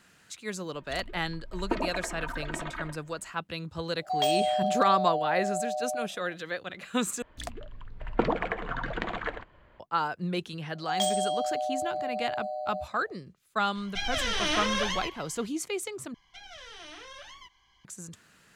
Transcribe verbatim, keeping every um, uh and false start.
gears a little bit and look at the other side of things in terms of what's happening politically, drama-wise, because there's just no shortage of it when it comes to uh, making headlines, because it looks like he's not going to get a, a pardon from the president or from the White House. So he's facing some